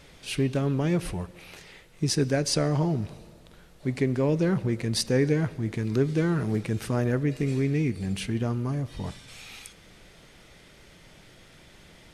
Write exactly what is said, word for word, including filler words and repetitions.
Sridham Mayapur. He said, that's our home. We can go there, we can stay there, we can live there, and we can find everything we need in Sridham Mayapur.